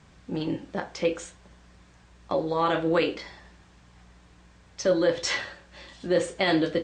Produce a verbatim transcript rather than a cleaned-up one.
I mean, that takes a lot of weight to lift this end of the